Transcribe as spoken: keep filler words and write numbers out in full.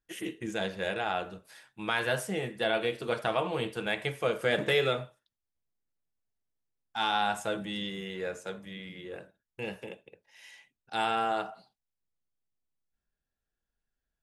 Exagerado. Mas assim, era alguém que tu gostava muito, né? Quem foi? Foi a Taylor? Ah, sabia, sabia. Ah,